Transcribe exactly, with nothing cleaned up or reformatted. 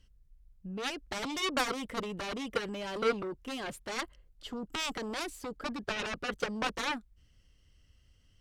में पैह्ली बारी खरीदारी करने आह्‌ले लोकें आस्तै छूटें कन्नै सुखद तौरा पर चंभत आं।